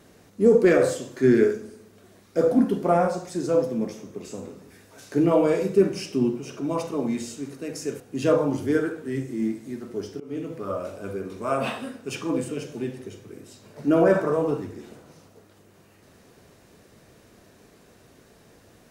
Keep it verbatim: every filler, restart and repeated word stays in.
Eu penso que, a curto prazo, precisamos de uma reestruturação da dívida. Que não é, e temos estudos que mostram isso e que tem que ser. E já vamos ver, e, e, e depois termino para haver debate, as condições políticas para isso. Não é perdão da dívida.